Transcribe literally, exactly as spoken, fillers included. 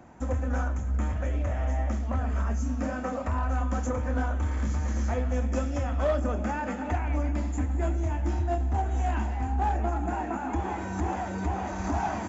Coba Mahasia no haram macam kena. Hai mergangnya, oh saudara, tak boleh mencegahnya di mentornya. Hai hai hai.